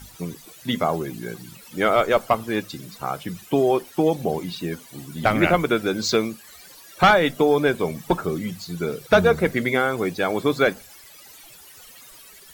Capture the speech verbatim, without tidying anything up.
嗯，立法委员，你要要要帮这些警察去多多谋一些福利，因为他们的人生太多那种不可预知的，大家可以平平安安回家。我说实在。